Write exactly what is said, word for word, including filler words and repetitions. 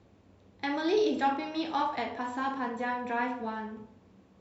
Emily is dropping me off at Pasir Panjang Drive one